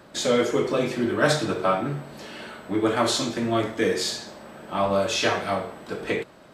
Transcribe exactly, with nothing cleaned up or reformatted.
So if we play through the rest of the pattern, we would have something like this. I'll uh, shout out the pick.